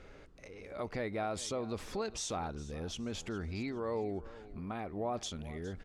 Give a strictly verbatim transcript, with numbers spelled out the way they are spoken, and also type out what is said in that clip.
Okay, guys, so the flip side of this, Mister Hero Matt Watson here,